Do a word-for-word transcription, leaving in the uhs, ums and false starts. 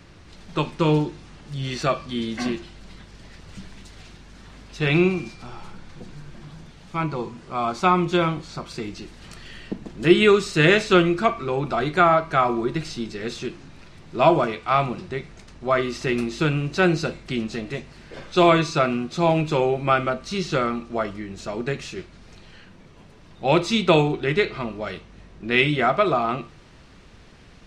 讀到二十二節。請翻到啊三章十四節，你要寫信給老底嘉教會的使者說，那為阿門的，為誠信真實見證的，在神創造萬物之上為元首的說，我知道你的行為，你也不冷